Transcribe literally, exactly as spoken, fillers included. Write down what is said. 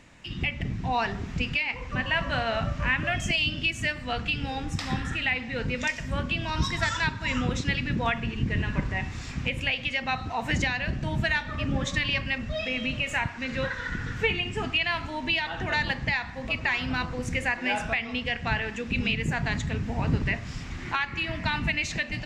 At all, ठीक है। मतलब आई एम नॉट सेइंग कि सिर्फ वर्किंग मॉम्स मॉम्स की लाइफ भी होती है, बट वर्किंग मॉम्स के साथ ना आपको इमोशनली भी बहुत डील करना पड़ता है। इट्स लाइक कि जब आप ऑफिस जा रहे हो तो फिर आप इमोशनली अपने बेबी के साथ में जो फीलिंग्स होती है ना, वो भी आप थोड़ा लगता है आपको कि टाइम आप उसके साथ में स्पेंड नहीं कर पा रहे हो, जो कि मेरे साथ आजकल बहुत होता है। आती हूँ, काम फिनिश करती हूँ